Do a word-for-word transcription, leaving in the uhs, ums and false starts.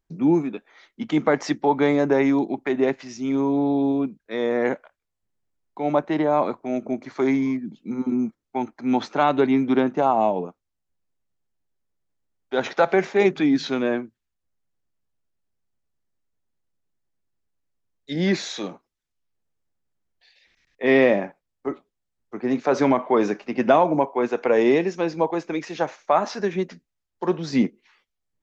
Dúvida. E quem participou ganha daí o, o PDFzinho é, com o material, com, com o que foi hum, mostrado ali durante a aula. Eu acho que tá perfeito isso, né? Isso. É. por- Porque tem que fazer uma coisa, que tem que dar alguma coisa para eles, mas uma coisa também que seja fácil da gente produzir.